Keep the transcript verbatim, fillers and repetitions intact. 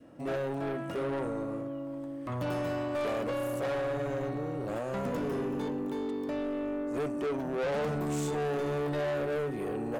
Now your door, gotta find a light, the direction out of your night.